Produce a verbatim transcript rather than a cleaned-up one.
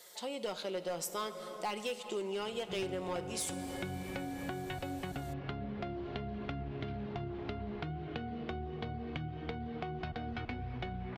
تای داخل داستان در یک دنیای غیرمادی سو